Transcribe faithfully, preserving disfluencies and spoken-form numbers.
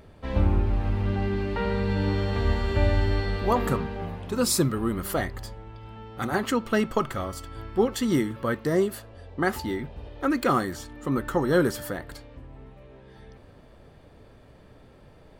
Welcome to the Simba Room Effect, an actual play podcast brought to you by Dave, Matthew, and the guys from the Coriolis Effect.